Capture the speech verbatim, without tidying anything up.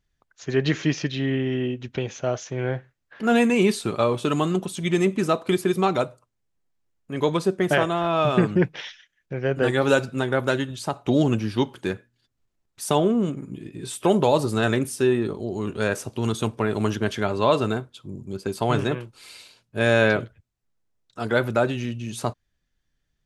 Seria difícil de, de pensar assim, né? Não é nem nem isso. Ah, O ser humano não conseguiria nem pisar porque ele seria esmagado. É igual você pensar É, na, é na verdade. gravidade, na gravidade de Saturno, de Júpiter, que são estrondosas, né? Além de ser o- o- é, Saturno ser um plane- uma gigante gasosa, né? Isso aí é só um exemplo. Uhum, É, sim. a gravidade de, de Saturno